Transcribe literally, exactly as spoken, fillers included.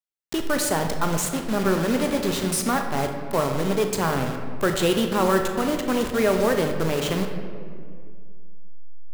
fifty percent on the Sleep Number limited edition smart bed for a limited time. For J D Power twenty twenty-three award information,